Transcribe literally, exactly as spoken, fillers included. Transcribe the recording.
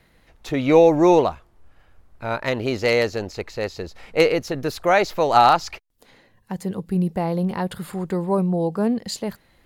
to your ruler uh, and his heirs and successors. It's a disgraceful ask. Uit een opiniepeiling uitgevoerd door Roy Morgan slechts